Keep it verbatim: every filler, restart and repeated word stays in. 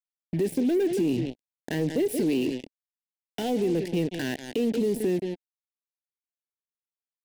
disability. And this week, I'll be looking at inclusive